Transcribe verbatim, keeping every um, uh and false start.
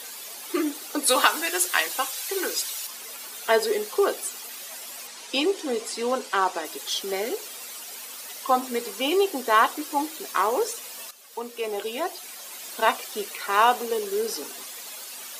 Und so haben wir das einfach gelöst. Also in kurz. Intuition arbeitet schnell, kommt mit wenigen Datenpunkten aus und generiert praktikable Lösungen.